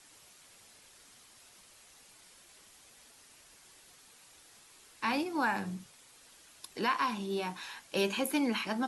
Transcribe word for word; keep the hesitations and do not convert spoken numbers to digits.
ايوه. لا هي هي تحس ان الحاجات ما